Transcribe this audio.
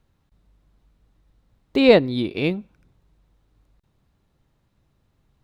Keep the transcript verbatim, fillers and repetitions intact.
电影